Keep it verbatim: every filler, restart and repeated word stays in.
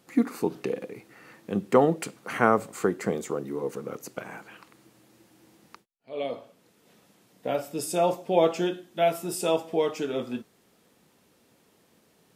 beautiful day. And don't have freight trains run you over. That's bad. Hello. That's the self-portrait. That's the self-portrait of the